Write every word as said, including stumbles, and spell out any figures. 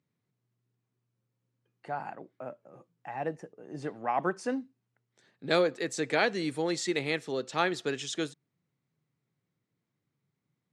God, uh, added to, is it Robertson? No, it, it's a guy that you've only seen a handful of times, but it just goes